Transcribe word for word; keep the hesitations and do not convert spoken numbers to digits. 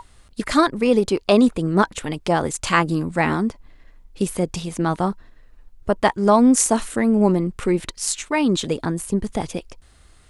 "You can't really do anything much when a girl is tagging around," he said to his mother, but that long-suffering woman proved strangely unsympathetic.